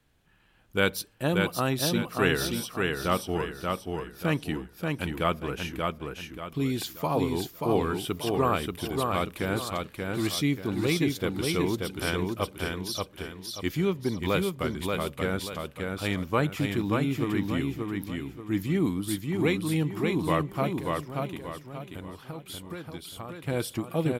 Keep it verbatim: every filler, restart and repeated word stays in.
That's M I C prayers dot org. Thank you, thank you, and God bless you. God bless you. Please follow or subscribe to this podcast to receive the latest episodes and updates. If you have been blessed by this podcast, I invite you to leave a review. Reviews greatly improve our podcast and will help spread this podcast to other